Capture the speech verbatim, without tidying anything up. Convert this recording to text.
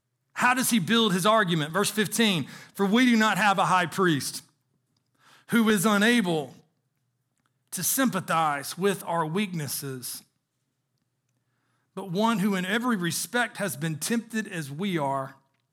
How does he build his argument? Verse fifteen, for we do not have a high priest who is unable to sympathize with our weaknesses, but one who in every respect has been tempted as we are,